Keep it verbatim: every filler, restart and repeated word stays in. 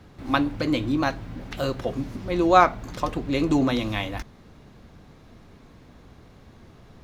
มันเป็นอย่างนี้มาเออผมไม่รู้ว่าเขาถูกเลี้ยงดูมายังไงนะ